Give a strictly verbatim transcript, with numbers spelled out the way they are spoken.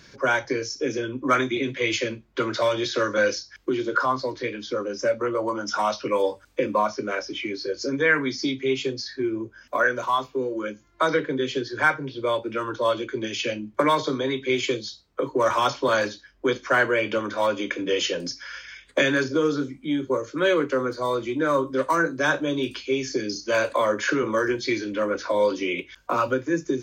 practice is in running the inpatient dermatology service, which is a consultative service at Brigham Women's Hospital in Boston, Massachusetts. And there we see patients who are in the hospital with other conditions who happen to develop a dermatologic condition, but also many patients who are hospitalized with primary dermatology conditions. And as those of you who are familiar with dermatology know, there aren't that many cases that are true emergencies in dermatology. Uh, but this